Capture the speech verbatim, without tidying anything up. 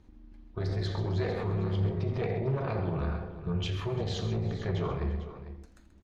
Queste scuse furono smentite una ad una, non ci fu nessuna impiccagione.